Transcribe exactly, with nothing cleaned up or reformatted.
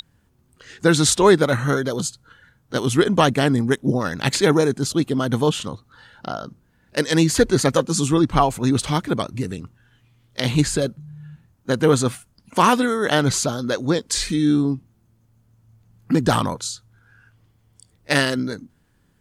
There's a story that I heard that was that was written by a guy named Rick Warren. Actually, I read it this week in my devotional. Uh, and, and he said this. I thought this was really powerful. He was talking about giving. And he said that there was a father and a son that went to McDonald's. And